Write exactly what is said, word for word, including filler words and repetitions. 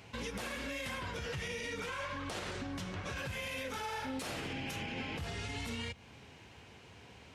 You made me a believer, believer.